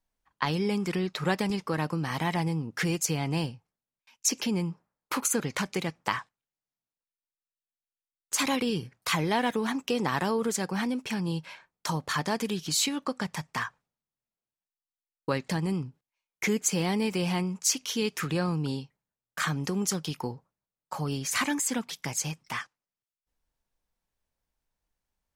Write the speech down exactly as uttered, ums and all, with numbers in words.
아일랜드를 돌아다닐 거라고 말하라는 그의 제안에 치킨은 폭소를 터뜨렸다. 차라리 달나라로 함께 날아오르자고 하는 편이 더 받아들이기 쉬울 것 같았다. 월터는 그 제안에 대한 치키의 두려움이 감동적이고 거의 사랑스럽기까지 했다.